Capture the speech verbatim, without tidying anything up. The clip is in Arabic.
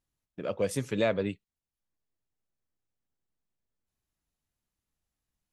نبقى كويسين في اللعبه دي.